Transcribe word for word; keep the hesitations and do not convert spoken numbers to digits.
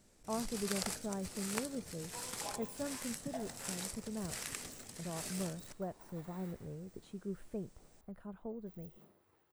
Arthur began to cry so nervously that some considerate friend took him out, and Aunt Mirth wept so violently that she grew faint and caught hold of me.